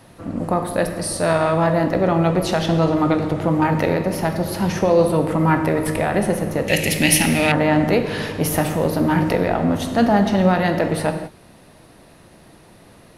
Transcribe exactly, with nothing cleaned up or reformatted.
გვაქვს ტესტის ვარიანტები, რომლებიც შარშემდელზე მაგალითად უფრო მარტივია და საერთოდ საშუალოზე უფრო მარტივიც კი არის, ესეცია ტესტის მესამე ვარიანტი, ის საშუალოზე მარტივი აღმოჩნდა და დანარჩენი ვარიანტებისა